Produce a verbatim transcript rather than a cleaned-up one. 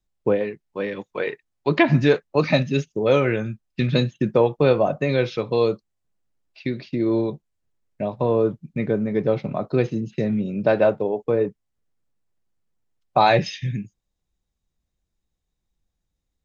会，我也会。我感觉，我感觉所有人青春期都会吧。那个时候，Q Q，然后那个那个叫什么个性签名，大家都会发一些